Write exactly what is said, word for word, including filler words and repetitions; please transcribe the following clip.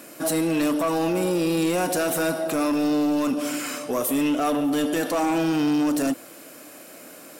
لقوم يتفكرون وفي الأرض قطع متجاورات